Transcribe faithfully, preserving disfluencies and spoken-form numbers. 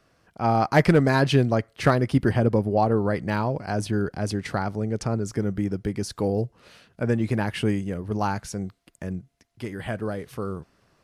Uh, I can imagine like trying to keep your head above water right now as you're as you're traveling a ton is going to be the biggest goal, and then you can actually you know relax and and get your head right for